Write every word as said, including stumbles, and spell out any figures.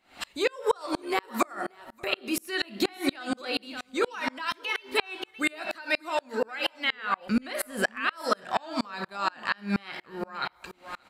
You will never babysit again, young lady. You are not getting paid. We are coming home right now. Missus Allen, oh my god, I meant rock.